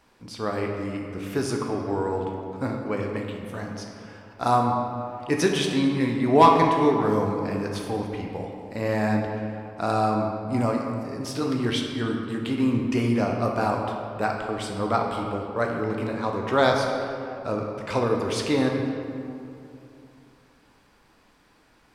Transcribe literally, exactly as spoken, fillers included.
That's right, the, the physical world way of making friends. Um, it's interesting, you, you walk into a room and it's full of people, and um, you know, instantly you're, you're, you're getting data about that person or about people, right? You're looking at how they're dressed, uh, the color of their skin.